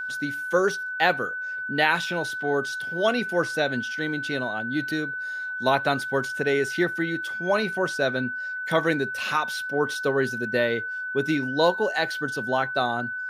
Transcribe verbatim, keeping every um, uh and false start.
It's the first ever national sports twenty-four seven streaming channel on YouTube. Locked On Sports Today is here for you twenty-four seven, covering the top sports stories of the day with the local experts of Locked On,